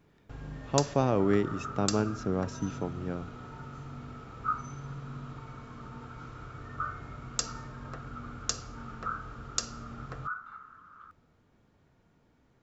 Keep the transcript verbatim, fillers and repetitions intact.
How far away is Taman Serasi from here?